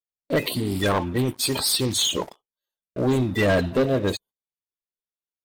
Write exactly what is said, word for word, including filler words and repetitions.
Akken i iṛebbi, yettixsi s ssuq, win d-iɛeddan ad as-yini.